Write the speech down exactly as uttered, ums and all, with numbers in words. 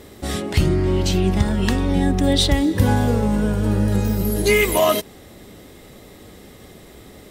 陪你直到月亮多闪光。你莫。